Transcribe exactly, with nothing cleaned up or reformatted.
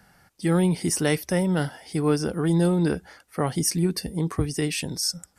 During his lifetime he was renowned for his lute improvisations.